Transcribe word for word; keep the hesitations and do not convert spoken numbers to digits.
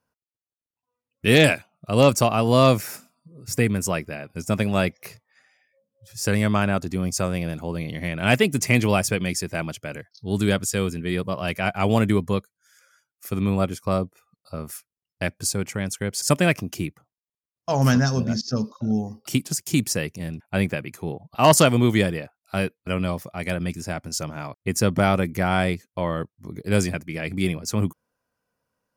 Yeah, I love ta- I love statements like that. There's nothing like setting your mind out to doing something and then holding it in your hand. And I think the tangible aspect makes it that much better. We'll do episodes and video, but like I, I want to do a book for the Moonlighters Club of episode transcripts, something I can keep. Oh man, that would be so cool. Keep just a keepsake, and I think that'd be cool. I also have a movie idea. I, I don't know if I got to make this happen somehow. It's about a guy, or it doesn't have to be a guy. It can be anyone. Someone who